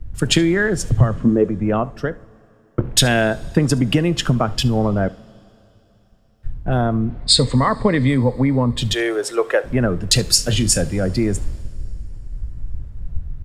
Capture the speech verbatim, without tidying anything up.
for two years, apart from maybe the odd trip. But uh, things are beginning to come back to normal now. Um, so from our point of view, what we want to do is look at, you know, the tips, as you said, the ideas.